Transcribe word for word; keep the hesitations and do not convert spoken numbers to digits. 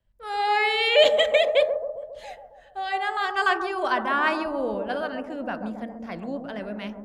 เฮ้ยเฮ้ยน่ารักน่ารักอยู่อ่ะได้อยู่แล้วตอนนั้นคือแบบมีคนถ่ายรูปอะไรไว้ไหม